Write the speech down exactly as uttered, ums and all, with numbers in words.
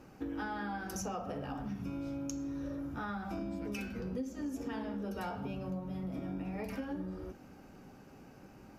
Um, so I'll play that one. Um, this is kind of about being a woman in America.